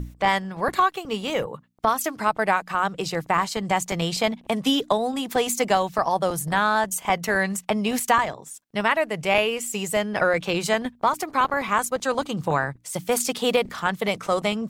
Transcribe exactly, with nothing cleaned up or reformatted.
then we're talking to you. Boston Proper dot com is your fashion destination and the only place to go for all those nods, head turns, and new styles. No matter the day, season, or occasion, Boston Proper has what you're looking for. Sophisticated, confident clothing